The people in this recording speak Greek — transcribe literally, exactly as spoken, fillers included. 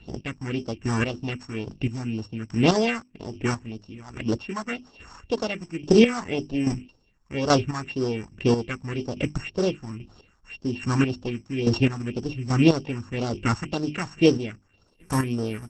Φυσικά χωρείται και ωραίες μάξι τη ζώνη στην Αθηναία, που έχουν εκεί αμελιοξήματα. Και τώρα το τρία, όπου ωραίες μάξι και τα χωρείται επιστρέφουν στις ΗΠΑ για να αντιμετωπίσουν μια νέα φορά τα σατανικά σχέδια των